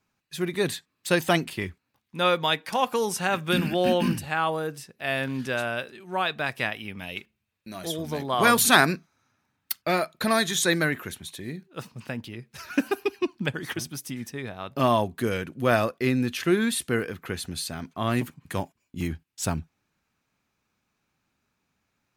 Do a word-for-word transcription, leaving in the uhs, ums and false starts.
It's really good. So thank you. No, my cockles have been warmed, Howard, and uh, right back at you, mate. Nice All one, the mate. love. Well, Sam, uh, can I just say Merry Christmas to you? Oh, thank you. Merry Christmas to you too, Howard. Oh, good. Well, in the true spirit of Christmas, Sam, I've got you some